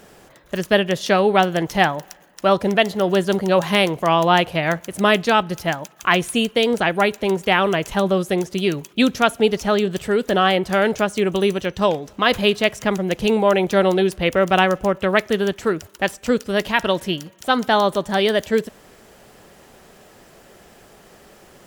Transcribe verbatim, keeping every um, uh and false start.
That it's better to show rather than tell. Well, conventional wisdom can go hang for all I care. It's my job to tell. I see things, I write things down, and I tell those things to you. You trust me to tell you the truth, and I, in turn, trust you to believe what you're told. My paychecks come from the King Morning Journal newspaper, but I report directly to the truth. That's truth with a capital T. Some fellows will tell you that truth...